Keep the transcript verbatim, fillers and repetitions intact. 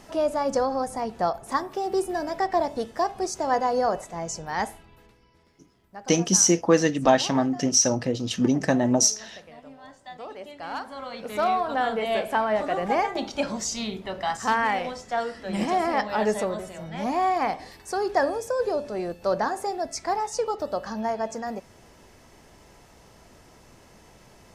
経済情報サイト産経ビズの中からピックアップした話題をお伝えします。Tem que ser coisa de baixa manutenção que a gente brinca, né? Mas どうですか？そうなんです。爽やかでね。この方に来てほしいとか指名をしちゃうという女性もいらっしゃいますよね。そういった運送業というと男性の力仕事と考えがちなんです。